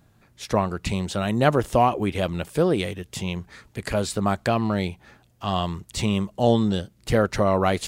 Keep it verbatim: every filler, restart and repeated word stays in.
stronger teams. And I never thought we'd have an affiliated team because the Montgomery um, team owned the territorial rights